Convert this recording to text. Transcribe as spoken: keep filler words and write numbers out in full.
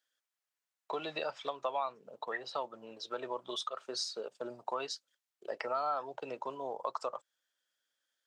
كل دي افلام طبعا كويسه، وبالنسبه لي برضو سكارفيس فيلم كويس، لكن انا ممكن يكونوا اكتر